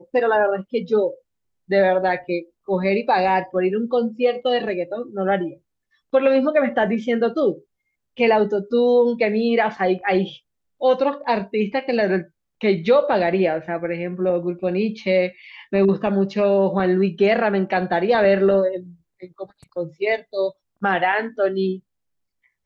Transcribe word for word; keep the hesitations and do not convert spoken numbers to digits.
pero la verdad es que yo, de verdad, que coger y pagar por ir a un concierto de reggaetón, no lo haría. Por lo mismo que me estás diciendo tú, que el autotune, que miras, hay, hay otros artistas que, la- que yo pagaría, o sea, por ejemplo, Grupo Nietzsche, me gusta mucho Juan Luis Guerra, me encantaría verlo en, en, como en concierto, Mar Anthony,